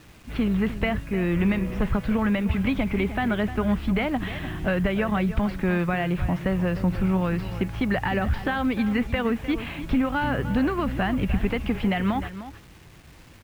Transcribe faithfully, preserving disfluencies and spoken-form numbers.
Ils espèrent que le même, ça sera toujours le même public, hein, que les fans resteront fidèles. Euh, D'ailleurs, hein, ils pensent que voilà, les Françaises sont toujours euh, susceptibles à leur charme. Ils espèrent aussi qu'il y aura de nouveaux fans et puis peut-être que finalement...